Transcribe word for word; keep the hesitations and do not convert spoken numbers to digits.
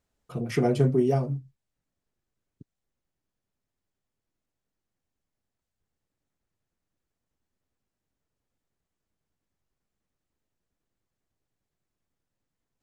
可能是完全不一样的。